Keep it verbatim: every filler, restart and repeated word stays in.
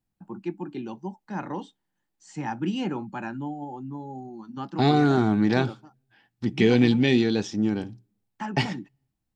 ¿Por qué? Porque los dos carros se abrieron para no, no, no atropellar a la Ah, señora. O mirá, sea, me quedó en el vino medio la señora. tal cual.